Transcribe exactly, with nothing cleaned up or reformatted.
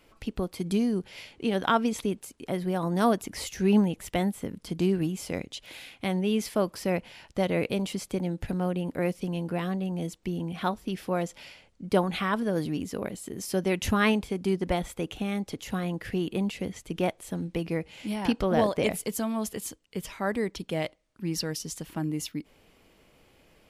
people to do, you know, obviously it's, as we all know, it's extremely expensive to do research. And these folks are that are interested in promoting earthing and grounding as being healthy for us don't have those resources. So they're trying to do the best they can to try and create interest to get some bigger yeah. people well, out there. It's, it's almost, it's, it's harder to get resources to fund these re-